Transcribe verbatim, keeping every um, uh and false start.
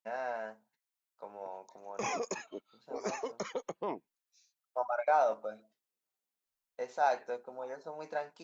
Ah, como, como, el- ¿cómo se llama eso? Como amargado, pues. Exacto, como ellos son muy tranquilos.